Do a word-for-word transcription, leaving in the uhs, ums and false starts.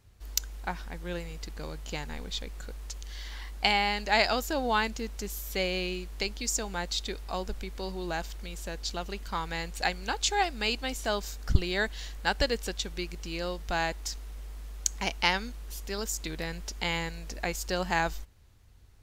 Ah, I really need to go again. I wish I could. And I also wanted to say thank you so much to all the people who left me such lovely comments. I'm not sure I made myself clear, not that it's such a big deal, but I am still a student and I still have